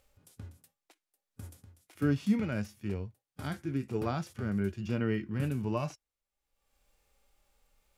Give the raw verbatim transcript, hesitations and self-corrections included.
For a humanized field, activate the last parameter to generate random velocity.